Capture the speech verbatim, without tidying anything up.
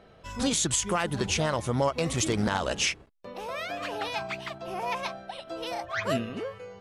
Please subscribe to the channel for more interesting knowledge.